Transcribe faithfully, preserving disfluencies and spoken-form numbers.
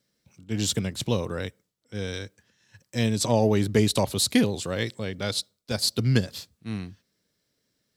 they're just going to explode, right? Uh, and it's always based off of skills, right? Like that's that's the myth. Mm.